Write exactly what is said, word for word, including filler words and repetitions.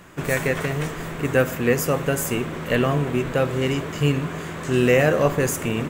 क्या कहते हैं कि the flash of the ship along with the very thin layer of skin